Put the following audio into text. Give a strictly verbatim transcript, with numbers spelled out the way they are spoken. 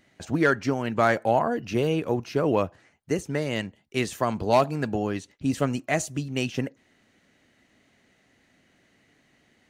We are joined by R J Ochoa. This man is from Blogging the Boys. He's from the S B Nation.